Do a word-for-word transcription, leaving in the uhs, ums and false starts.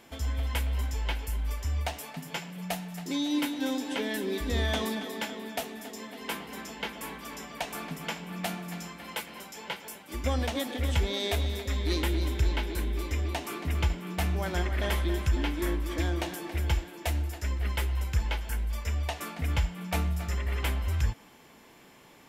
Please don't turn me down. You're gonna get the check, yeah, when I'm passing through your town.